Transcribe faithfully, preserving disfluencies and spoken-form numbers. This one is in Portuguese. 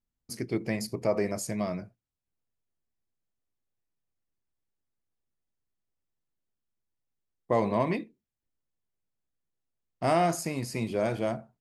que tu tem escutado aí na semana? Qual o nome? Ah, sim, sim, já, já.